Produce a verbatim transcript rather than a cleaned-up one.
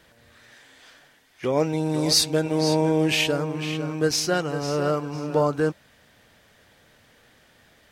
جانیست بنوشم به سرم باده